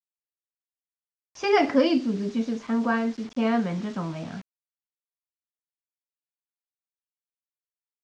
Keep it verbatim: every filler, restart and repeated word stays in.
现在可以组织就是参观就天安门这种的呀。